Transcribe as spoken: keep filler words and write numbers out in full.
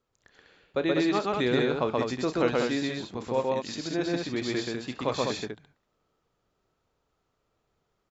But it is not clear how digital currencies would perform in similar situations, he cautioned.